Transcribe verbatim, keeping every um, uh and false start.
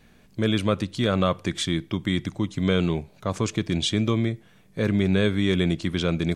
Μελισματική ανάπτυξη του ποιητικού κειμένου καθώς και την σύντομη ερμηνεύει η ελληνική βυζαντινή